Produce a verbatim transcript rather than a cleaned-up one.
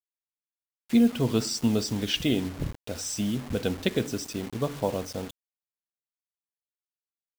Viele Touristen müssen gestehen, dass sie mit dem Ticketsystem überfordert sind.